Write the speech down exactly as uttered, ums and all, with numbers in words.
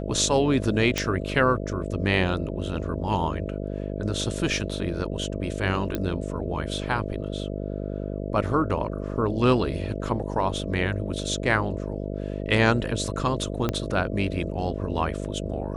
was solely the nature and character of the man that was in her mind, and the sufficiency that was to be found in them for a wife's happiness. But her daughter, her Lily, had come across a man who was a scoundrel, and as the consequence of that meeting all her life was marred.